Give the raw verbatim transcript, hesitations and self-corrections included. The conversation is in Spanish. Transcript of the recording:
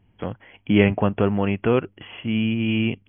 ¿no? Y en cuanto al monitor, sí